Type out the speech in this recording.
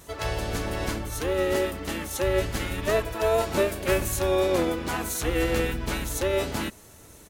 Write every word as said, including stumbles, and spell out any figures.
Senti, senti le trombe che suonano, senti, senti.